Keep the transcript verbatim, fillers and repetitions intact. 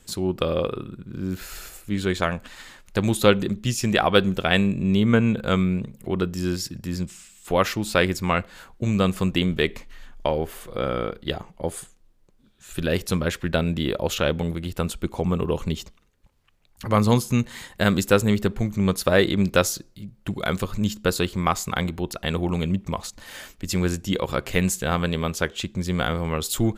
so da, wie soll ich sagen, da musst du halt ein bisschen die Arbeit mit reinnehmen ähm, oder dieses, diesen Vorschuss, sage ich jetzt mal, um dann von dem weg auf, äh, ja, auf vielleicht zum Beispiel dann die Ausschreibung wirklich dann zu bekommen oder auch nicht. Aber ansonsten ähm, ist das nämlich der Punkt Nummer zwei, eben, dass du einfach nicht bei solchen Massenangebotseinholungen mitmachst, beziehungsweise die auch erkennst, ja, wenn jemand sagt, schicken Sie mir einfach mal das zu,